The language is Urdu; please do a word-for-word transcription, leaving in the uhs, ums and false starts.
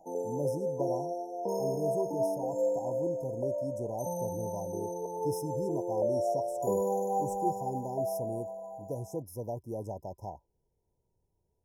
مزید برآں انگریزوں کے ساتھ تعاون کرنے کی جرات کرنے والے کسی بھی مقامی شخص کو اس کے خاندان سمیت دہشت زدہ کیا جاتا تھا۔